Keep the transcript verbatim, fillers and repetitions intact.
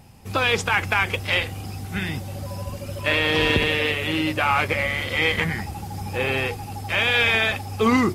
To jest tak, tak... E, hmm, e, tak... E, e, e, e, e,